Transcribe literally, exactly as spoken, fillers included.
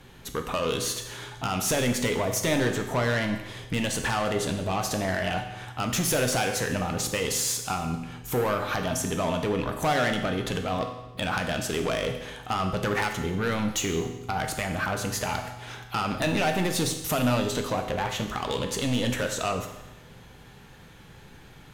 proposed, um, setting statewide standards requiring municipalities in the Boston area um, to set aside a certain amount of space um, for high-density development. They wouldn't require anybody to develop in a high-density way, um, but there would have to be room to uh, expand the housing stock. Um, and you know, I think it's just fundamentally just a collective action problem. It's in the interest of